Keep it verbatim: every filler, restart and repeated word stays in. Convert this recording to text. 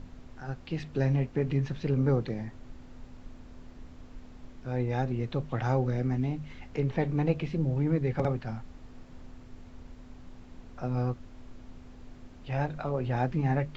आ, किस प्लेनेट पे दिन सबसे लंबे होते हैं? आ, यार ये तो पढ़ा हुआ है मैंने. इनफैक्ट मैंने किसी मूवी में देखा भी था. आ, यार अब याद नहीं आ रहा.